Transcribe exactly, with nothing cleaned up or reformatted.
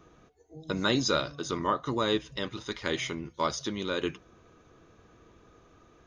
A maser is a microwave amplification by stimulated